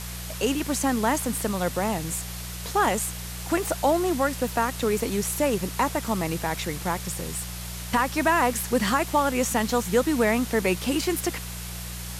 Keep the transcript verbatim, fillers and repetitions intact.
eighty percent less than similar brands. Plus, Quince only works with factories that use safe and ethical manufacturing practices. Pack your bags with high-quality essentials you'll be wearing for vacations to come.